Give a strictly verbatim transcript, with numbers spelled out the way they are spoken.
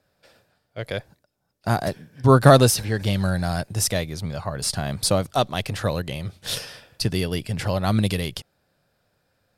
Okay. Uh, regardless if you're a gamer or not, this guy gives me the hardest time. So I've upped my controller game to the Elite controller, and I'm going to get eight K.